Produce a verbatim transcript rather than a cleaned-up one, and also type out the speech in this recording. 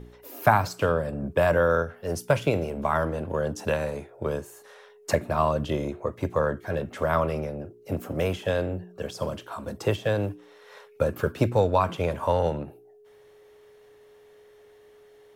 faster and better, and especially in the environment we're in today with technology, where people are kind of drowning in information. There's so much competition. But for people watching at home,